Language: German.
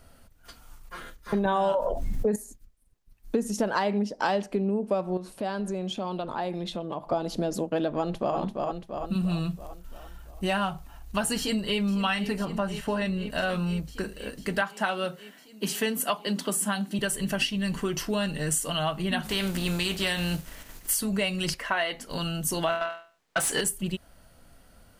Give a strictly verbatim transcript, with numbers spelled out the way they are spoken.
Genau, bis, bis ich dann eigentlich alt genug war, wo Fernsehen schauen dann eigentlich schon auch gar nicht mehr so relevant war. war, war, war, mhm. war, war, war. Ja, was ich in eben meinte, was ich vorhin ähm, ge- gedacht habe, ich finde es auch interessant, wie das in verschiedenen Kulturen ist und je nachdem, wie Medienzugänglichkeit und sowas ist, wie die